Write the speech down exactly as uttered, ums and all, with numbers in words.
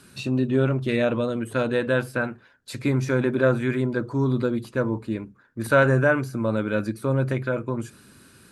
Şimdi diyorum ki eğer bana müsaade edersen çıkayım şöyle biraz yürüyeyim de Kuğulu'da bir kitap okuyayım. Müsaade eder misin bana birazcık? Sonra tekrar konuşuruz.